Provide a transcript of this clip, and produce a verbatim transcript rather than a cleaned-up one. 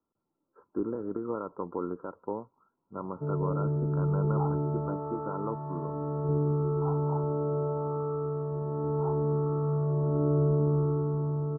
Στείλε γρήγορα τον Πολύκαρπο να μας αγοράσει κανένα παχύ-παχύ γαλόπουλο.